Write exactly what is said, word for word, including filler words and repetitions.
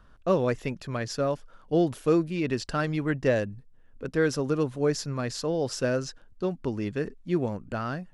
Oh, I think to myself, old fogey, it is time you were dead. But there is a little voice in my soul says, don't believe it, you won't die.